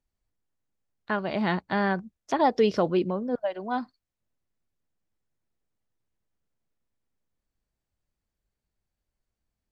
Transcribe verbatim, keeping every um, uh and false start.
À vậy hả? À, chắc là tùy khẩu vị mỗi người đúng không?